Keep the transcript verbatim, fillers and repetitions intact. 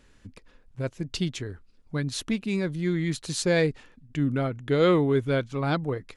that the teacher, when speaking of you, used to say, "Do not go with that lambwick."